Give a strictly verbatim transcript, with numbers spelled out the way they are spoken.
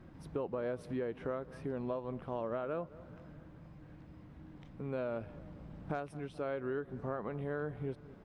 It's built by S V I Trucks here in Loveland, Colorado. In the passenger side rear compartment here, here's